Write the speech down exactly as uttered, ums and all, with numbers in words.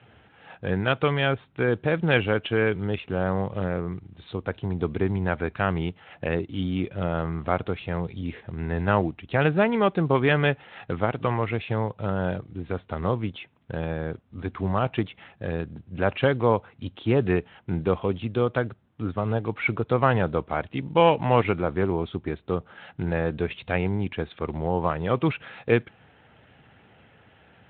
Natomiast pewne rzeczy, myślę, są takimi dobrymi nawykami i warto się ich nauczyć. Ale zanim o tym powiemy, warto może się zastanowić, wytłumaczyć, dlaczego i kiedy dochodzi do tak zwanego przygotowania do partii, bo może dla wielu osób jest to dość tajemnicze sformułowanie. Otóż